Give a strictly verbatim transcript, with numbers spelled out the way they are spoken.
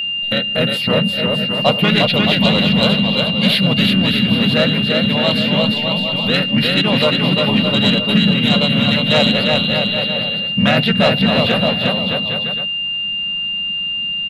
Epson, atölye çalışmalarında iş modelinin özel, özel, inovasyon ve müşteri odaklı boyutları tüm dünyadan örneklerle mercek altı alacak.